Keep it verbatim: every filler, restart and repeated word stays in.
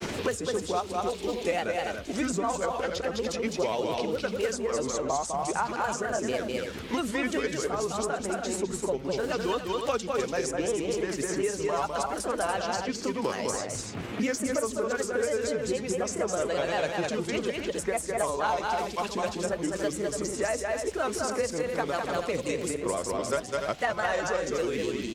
Mas se for algo que altera, o visual é praticamente igual, o que muda mesmo é o espaço de armazenamento. No vídeo eles falam justamente sobre como o jogador pode ter mais games, D L Cs, mapas, personagens e tudo mais. E esses são os melhores presentes de games da semana, galera. Curte o vídeo, não esquece de dar um like, compartilhar com os amigos nas redes sociais e claro, se inscrever no canal para não perder os próximos. Até mais, gente.